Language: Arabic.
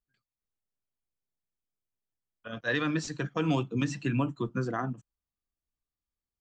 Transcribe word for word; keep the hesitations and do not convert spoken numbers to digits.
تقريبا مسك الحلم ومسك الملك وتنازل عنه.